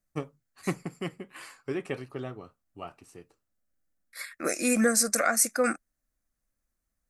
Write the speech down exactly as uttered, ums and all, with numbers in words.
Oye, qué rico el agua. Guau, qué sed. Y nosotros, así como,